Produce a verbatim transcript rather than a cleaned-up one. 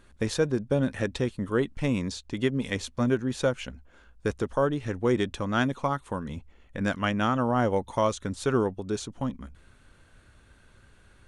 They said that Bennett had taken great pains to give me a splendid reception, that the party had waited till nine o'clock for me, and that my non-arrival caused considerable disappointment.